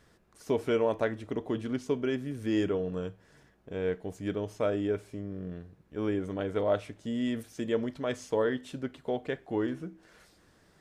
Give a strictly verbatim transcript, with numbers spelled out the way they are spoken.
sofreram um ataque de crocodilo e sobreviveram, né? É, conseguiram sair assim, beleza, mas eu acho que seria muito mais sorte do que qualquer coisa.